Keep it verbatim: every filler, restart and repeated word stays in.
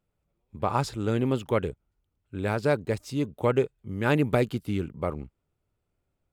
بہٕ آس لٲنہ منٛز گۄڈٕ، لہذا گژھِ یہِ گۄڈٕ میانہِ بایكہِ تیل برُن ۔